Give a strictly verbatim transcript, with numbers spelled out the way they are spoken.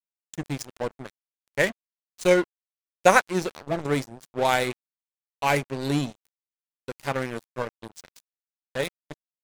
two pieces of logic. Okay, so that is one of the reasons why I believe that Katarina is a product of incest. Okay,